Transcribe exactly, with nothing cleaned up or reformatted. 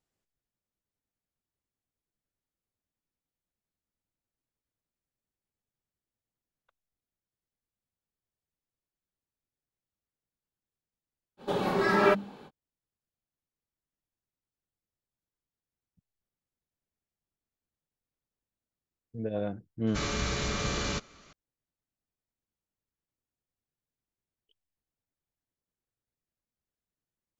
ده مم.